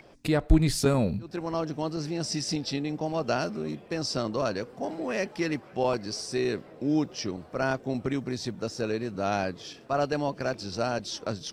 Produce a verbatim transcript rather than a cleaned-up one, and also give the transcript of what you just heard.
que a punição. O Tribunal de Contas vinha se sentindo incomodado e pensando, olha, como é que ele pode ser útil para cumprir o princípio da celeridade, para democratizar as discussões